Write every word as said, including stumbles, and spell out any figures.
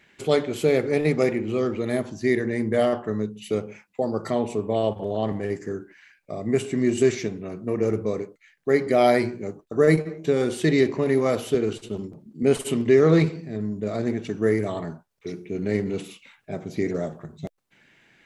I'd like to say if anybody deserves an amphitheater named after him, it's uh, former Councilor Bob Wanamaker, uh, Mister Musician, uh, no doubt about it. Great guy, a great uh, City of Quinte West citizen. Miss him dearly, and uh, I think it's a great honor to, to name this amphitheater after him.